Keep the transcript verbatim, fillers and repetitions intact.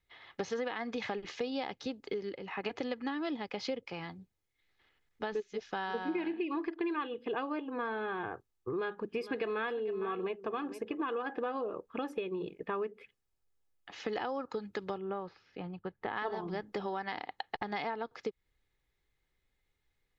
بس لازم يبقى عندي خلفية اكيد ال- الحاجات اللي بنعملها كشركة يعني. بس بالظبط. ف بس انت اوريدي ممكن تكوني مع ال- في الاول ما ما كنتيش مجمعه المعلومات طبعا، بس اكيد مع الوقت بقى خلاص يعني اتعودتي. في الاول كنت بلاص يعني، كنت قاعدة طبعا. بجد. هو انا انا ايه علاقتي